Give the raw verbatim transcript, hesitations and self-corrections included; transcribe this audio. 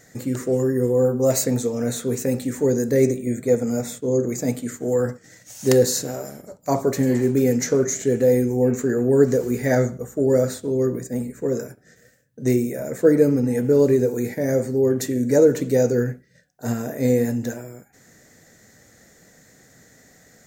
Thank you for your blessings on us. We thank you for the day that you've given us, Lord. We thank you for this uh, opportunity to be in church today, Lord, for your word that we have before us, Lord. We thank you for the the uh, freedom and the ability that we have, Lord, to gather together uh, and uh,